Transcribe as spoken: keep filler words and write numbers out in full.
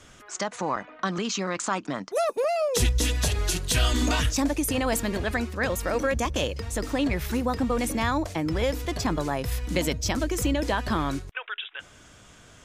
Step four. Unleash your excitement. Chumba Casino has been delivering thrills for over a decade. So claim your free welcome bonus now and live the Chumba life. Visit Chumba Casino dot com.